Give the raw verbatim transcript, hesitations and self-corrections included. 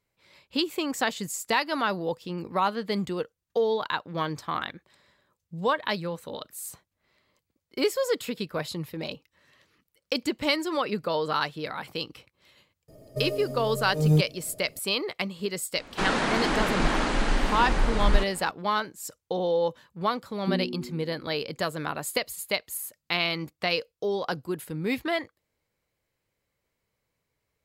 He thinks I should stagger my walking rather than do it all at one time. What are your thoughts? This was a tricky question for me. It depends on what your goals are here, I think. If your goals are to get your steps in and hit a step count, then it doesn't matter. Five kilometres at once or one kilometre intermittently, it doesn't matter. Steps are steps and they all are good for movement.